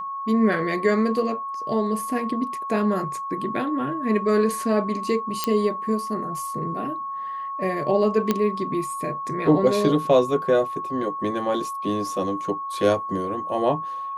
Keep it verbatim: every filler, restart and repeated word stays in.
Bilmiyorum ya, gömme dolap olması sanki bir tık daha mantıklı gibi ama hani böyle sığabilecek bir şey yapıyorsan aslında e, olabilir gibi hissettim. Ya Çok aşırı onu fazla kıyafetim yok. Minimalist bir insanım. Çok şey yapmıyorum ama